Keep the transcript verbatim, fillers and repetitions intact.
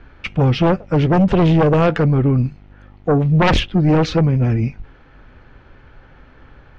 esposa es van traslladar a Camerun, on va estudiar al seminari.